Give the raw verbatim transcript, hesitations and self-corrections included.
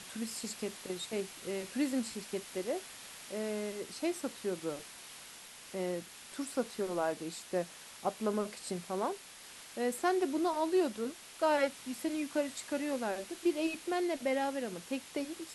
turist şirketleri şey e, turizm şirketleri e, şey satıyordu. E, tur satıyorlardı işte atlamak için falan. E, sen de bunu alıyordun. Gayet seni yukarı çıkarıyorlardı. Bir eğitmenle beraber ama tek değil.